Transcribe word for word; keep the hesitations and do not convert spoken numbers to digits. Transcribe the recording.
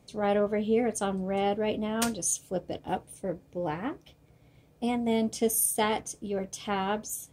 It's right over here. It's on red right now. Just flip it up for black. And then to set your tabs